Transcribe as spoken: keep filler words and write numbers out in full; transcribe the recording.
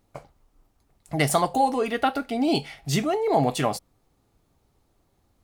で、そのコードを入れた時に、自分にももちろん